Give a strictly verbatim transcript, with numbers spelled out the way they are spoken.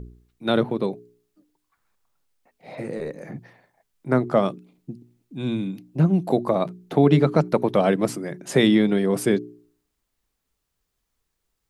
なるほど。へえ。なんか、うん、何個か通りがかったことありますね。声優の養成。